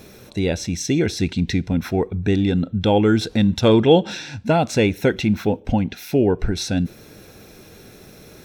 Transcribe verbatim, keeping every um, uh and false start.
The S E C are seeking two point four billion dollars in total. That's a thirteen point four percent